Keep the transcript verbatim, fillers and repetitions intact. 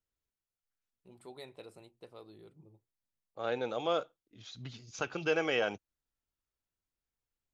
Oğlum çok enteresan, ilk defa duyuyorum bunu. Aynen ama bir- sakın deneme yani.